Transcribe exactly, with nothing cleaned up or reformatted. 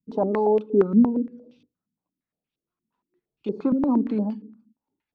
चारों ओर की अन्न किसके बिना होती है?